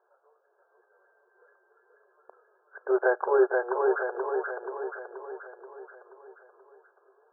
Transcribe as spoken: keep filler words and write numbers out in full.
Что такое такое, такое, такое, такое, такое, такое.